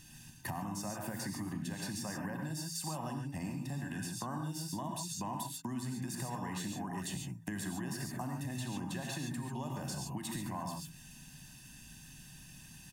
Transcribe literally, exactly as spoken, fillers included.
Common side effects include injection site redness, swelling, pain, tenderness, firmness, lumps, bumps, bruising, discoloration, or itching. There's a risk of unintentional injection into a blood vessel, which can cause